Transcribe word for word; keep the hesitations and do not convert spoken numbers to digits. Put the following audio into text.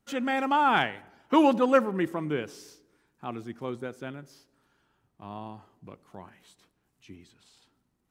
wretched man am I? Who will deliver me from this? How does he close that sentence? Ah, uh, but Christ, Jesus.